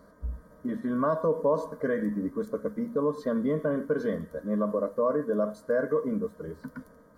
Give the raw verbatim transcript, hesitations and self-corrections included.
Il filmato post-crediti di questo capitolo si ambienta nel presente, nei laboratori dell'Abstergo Industries.